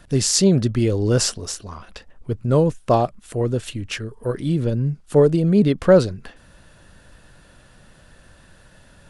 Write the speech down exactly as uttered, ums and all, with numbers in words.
They seemed to be a listless lot, with no thought for the future or even for the immediate present.